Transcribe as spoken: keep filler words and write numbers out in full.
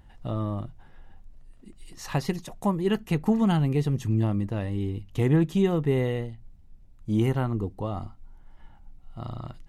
어, 사실 조금 이렇게 구분하는 게 좀 중요합니다. 이 개별 기업의 이해라는 것과 어,